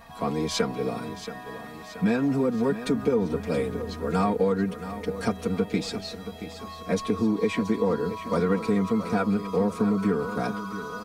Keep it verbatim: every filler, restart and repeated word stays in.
on the assembly line. Men who had worked to build the planes were now ordered to cut them to pieces. As to who issued the order, whether it came from cabinet or from a bureaucrat,